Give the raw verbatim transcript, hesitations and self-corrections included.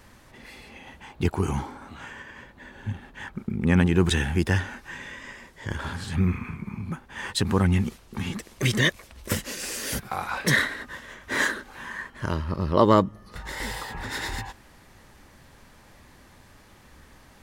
Děkuju. Mně není dobře, víte? Já jsem, jsem poraněný, víte? A hlava...